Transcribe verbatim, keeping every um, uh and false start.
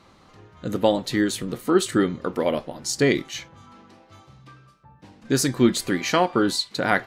and the volunteers from the first room are brought up on stage. This includes three shoppers to act